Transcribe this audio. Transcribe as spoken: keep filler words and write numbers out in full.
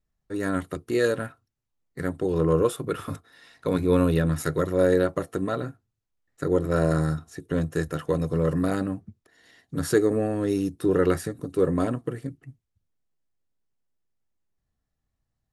habían hartas piedras, era un poco doloroso, pero como que uno ya no se acuerda de las partes malas, se acuerda simplemente de estar jugando con los hermanos. No sé cómo, y tu relación con tus hermanos, por ejemplo.